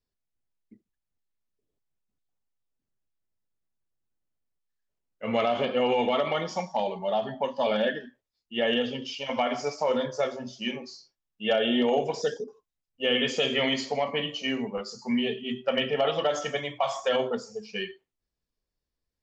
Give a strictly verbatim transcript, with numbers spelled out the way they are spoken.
Eu morava, eu agora moro em São Paulo, eu morava em Porto Alegre, e aí a gente tinha vários restaurantes argentinos, e aí ou você, e aí eles serviam isso como aperitivo, você comia, e também tem vários lugares que vendem pastel com esse recheio.